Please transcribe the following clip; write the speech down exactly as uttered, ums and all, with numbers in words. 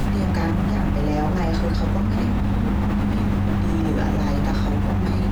มีอาการบางอย่างไปแล้วไงคือเขาก็ไม่ได้ดีหรืออะไรแต่เขาก็ไม่